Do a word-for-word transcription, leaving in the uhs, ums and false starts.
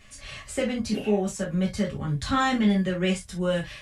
seventy-four submitted on time, and then the rest were